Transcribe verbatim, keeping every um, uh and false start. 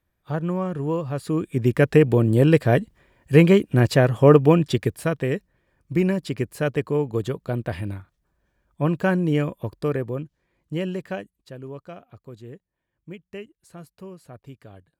ᱟᱨ ᱱᱚᱣᱟ ᱨᱩᱣᱟᱹ ᱦᱟᱹᱥᱩ ᱤᱫᱤ ᱠᱟᱛᱮ ᱵᱚᱱ ᱧᱮᱞ ᱞᱮᱠᱷᱟᱱ ᱨᱮᱸᱜᱮᱡ ᱱᱟᱪᱟᱨ ᱦᱚᱲ ᱵᱚᱱ ᱪᱤᱠᱤᱛᱥᱟ ᱛᱮ ᱵᱤᱱᱟᱹ ᱪᱤᱠᱤᱛᱥᱟ ᱛᱮᱠᱚ ᱜᱚᱡᱚᱜ ᱠᱟᱱ ᱛᱟᱦᱮᱱᱟ ᱾ ᱚᱱᱠᱟᱱ ᱱᱤᱭᱟᱹ ᱚᱠᱛᱚ ᱨᱮᱵᱚᱱ ᱧᱮᱞ ᱞᱮᱠᱷᱟᱱ ᱪᱟᱹᱞᱩ ᱟᱠᱟᱜ ᱟᱠᱚ ᱡᱮ ᱢᱤᱫᱴᱮᱡ ᱥᱟᱥᱛᱷᱚ ᱥᱟᱛᱷᱤ ᱠᱟᱨᱰ